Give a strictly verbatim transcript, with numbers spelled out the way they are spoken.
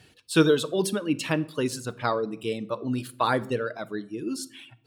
So there's ultimately ten places of power in the game, but only five that are ever used.